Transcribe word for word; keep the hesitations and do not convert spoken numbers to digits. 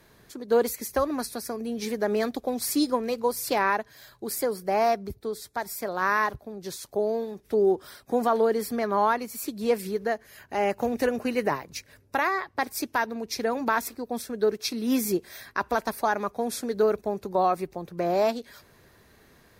consumidores que estão numa situação de endividamento consigam negociar os seus débitos, parcelar com desconto, com valores menores e seguir a vida é, com tranquilidade. Para participar do mutirão, basta que o consumidor utilize a plataforma consumidor ponto gov ponto br.